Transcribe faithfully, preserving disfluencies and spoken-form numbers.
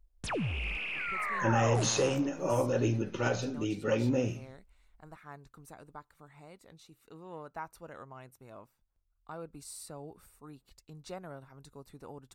and I had seen all that he would presently bring me. And the hand comes out of the back of her head, and she, oh, that's what it reminds me of. I would be so freaked in general having to go through the audit